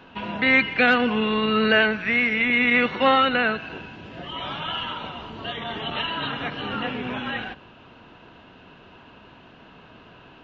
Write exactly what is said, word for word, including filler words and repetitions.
ربك الذي خلق